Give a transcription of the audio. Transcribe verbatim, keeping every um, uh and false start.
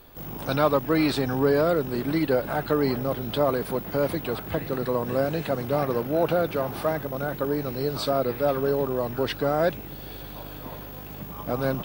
Another breeze in rear, and the leader, Acarine, not entirely foot perfect, just pecked a little on landing, coming down to the water. John Frankham on Acarine on the inside of Valerie Alder on Bush Guide. And then